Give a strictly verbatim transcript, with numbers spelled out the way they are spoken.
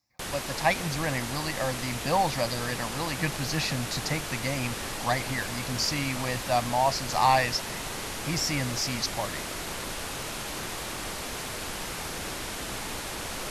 But the Titans are in a really, or the Bills rather, are in a really good position to take the game right here. You can see with uh, Moss's eyes, he's seeing the C's party.